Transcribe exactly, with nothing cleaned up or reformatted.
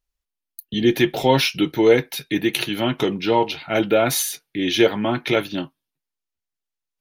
Il était proche de poètes et d'écrivains comme Georges Haldas et Germain Clavien.